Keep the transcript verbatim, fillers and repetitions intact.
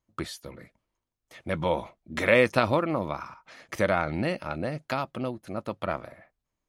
pistoli. Nebo Gréta Hornová, která ne a ne kápnout na to pravé.